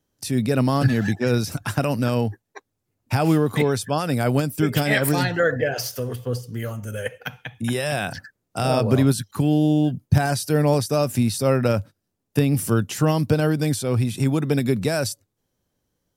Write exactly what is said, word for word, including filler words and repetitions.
to get him on here because I don't know how we were corresponding. I went through we kind of everything. Find our guest that we're supposed to be on today. yeah. Uh, oh, well. But he was a cool pastor and all that stuff. He started a thing for Trump and everything. So he, he would have been a good guest.